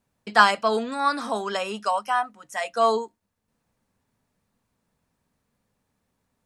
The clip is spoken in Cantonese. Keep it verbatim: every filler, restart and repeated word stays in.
大埔安浩里嗰間缽仔糕